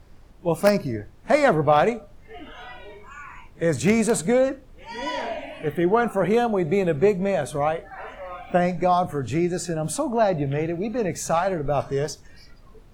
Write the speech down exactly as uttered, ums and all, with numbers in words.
Well, thank you. Hey, everybody. Is Jesus good? If He wasn't for Him, we'd be in a big mess, right? Thank God for Jesus. And I'm so glad you made it. We've been excited about this.